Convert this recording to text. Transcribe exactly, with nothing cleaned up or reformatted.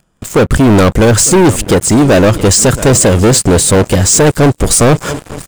a pris une ampleur significative alors que certains services ne sont qu'à cinquante pour cent